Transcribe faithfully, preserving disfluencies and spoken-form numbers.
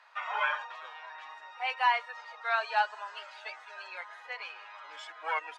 Hey guys, this is your girl Yaga Monique, straight from New York City. And it's your boy, Mister